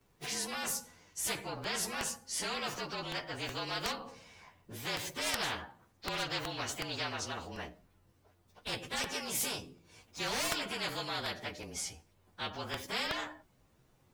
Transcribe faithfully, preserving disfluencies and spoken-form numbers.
μας, σε εκπομπές μας, σε όλο αυτό το διεβδομαδό. Δευτέρα το ραντεβού μας, την υγεία μας να έχουμε. Επτά και μισή. Και όλη την εβδομάδα επτά και μισή. Από Δευτέρα